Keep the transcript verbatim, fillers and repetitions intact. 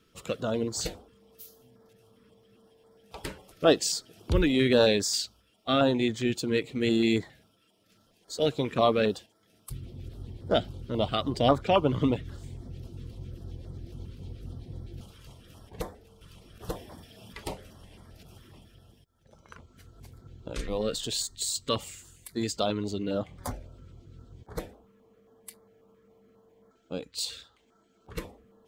I've got diamonds. Right, one of you guys, I need you to make me silicon carbide. Ah, and I happen to have carbon on me. There we go, let's just stuff these diamonds in there. Right.